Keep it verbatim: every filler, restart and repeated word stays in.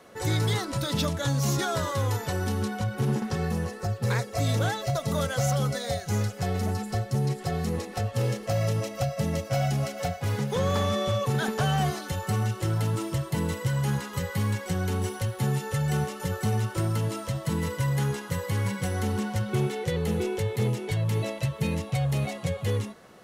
Sentimiento hecho canción, activando corazones. Uh,